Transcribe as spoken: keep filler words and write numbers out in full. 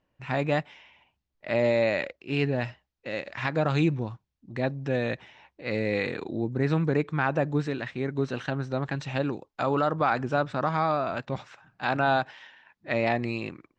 حاجة آه ايه ده، آه حاجة رهيبة بجد. آه وبريزون بريك ما عدا الجزء الأخير، الجزء الخامس ده ما كانش حلو. أول أربع أجزاء بصراحة تحفة. أنا آه يعني